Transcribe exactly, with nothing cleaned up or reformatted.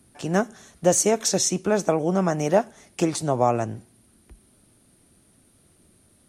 màquina de ser accessibles d'alguna manera que ells no volen.